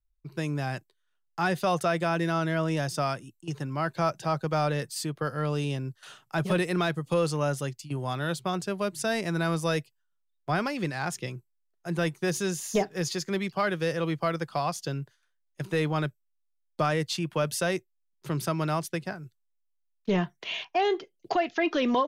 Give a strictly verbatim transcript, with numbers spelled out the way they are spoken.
thing that I felt I got in on early. I saw Ethan Marcotte talk about it super early, and I put yep. it in my proposal as like, do you want a responsive website? And then I was like, why am I even asking? And like, this is, yep. it's just going to be part of it. It'll be part of the cost. And if they want to buy a cheap website from someone else, they can. Yeah. And quite frankly, mo-